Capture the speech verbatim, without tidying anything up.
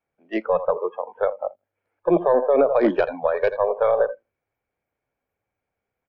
呢個受到創傷啊。咁創傷咧可以人為嘅創傷咧，